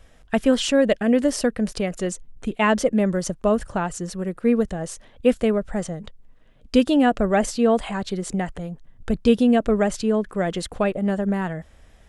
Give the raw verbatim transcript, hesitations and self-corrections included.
I feel sure that under the circumstances, the absent members of both classes would agree with us if they were present. Digging up a rusty old hatchet is nothing, but digging up a rusty old grudge is quite another matter.